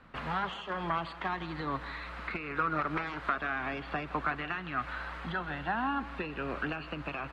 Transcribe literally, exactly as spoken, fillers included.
Vaso más cálido que lo normal para esta época del año. Lloverá, pero las temperaturas